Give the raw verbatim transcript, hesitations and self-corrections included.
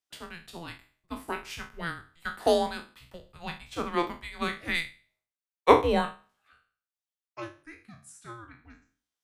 turn into like the friendship where you're calling it people calling each other up and being like, hey, I'm bored. I think it started with